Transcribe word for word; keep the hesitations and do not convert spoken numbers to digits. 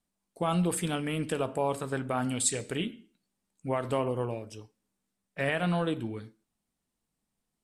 Quando finalmente la porta del bagno si aprì, guardò l'orologio: erano le due.